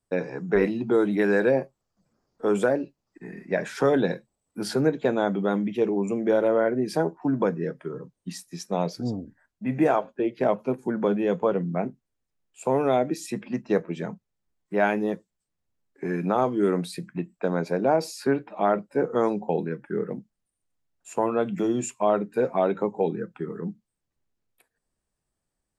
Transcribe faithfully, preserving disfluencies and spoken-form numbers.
e, belli bölgelere özel, e, yani şöyle ısınırken abi ben bir kere uzun bir ara verdiysem full body yapıyorum istisnasız. Hmm. Bir, bir hafta iki hafta full body yaparım ben. Sonra abi split yapacağım. Yani e, ne yapıyorum splitte mesela? Sırt artı ön kol yapıyorum. Sonra göğüs artı arka kol yapıyorum.